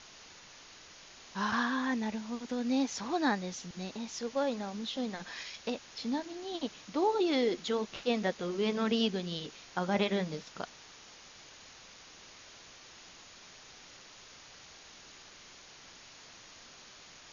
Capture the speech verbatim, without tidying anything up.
ああ、なるほどね。そうなんですね。え、すごいな、面白いな。え、ちなみに、どういう条件だと上のリーグに上がれるんですか？